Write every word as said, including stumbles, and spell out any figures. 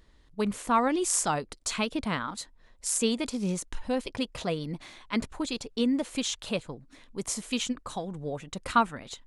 When thoroughly soaked, take it out, see that it is perfectly clean, and put it in the fish kettle with sufficient cold water to cover it.